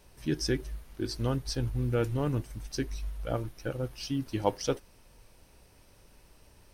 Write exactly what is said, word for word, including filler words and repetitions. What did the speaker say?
neunzehnhundertvierzig bis neunzehnhundertneunundfünfzig war Karatschi die Hauptstadt